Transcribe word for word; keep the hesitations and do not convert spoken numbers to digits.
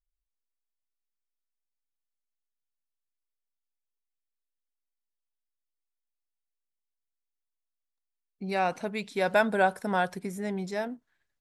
Ya tabii ki ya, ben bıraktım, artık izlemeyeceğim.